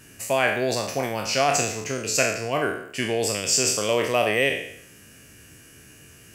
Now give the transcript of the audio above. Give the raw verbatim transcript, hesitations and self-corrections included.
five goals on twenty-one shots in his return to Centre two hundred, two goals and an assist for Loic Lavallée.